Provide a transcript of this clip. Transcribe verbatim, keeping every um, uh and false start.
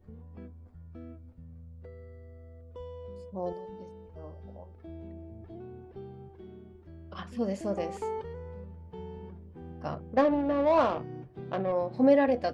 そうなんですよ。あ、そうですそうです。か、旦那は、あの、褒められた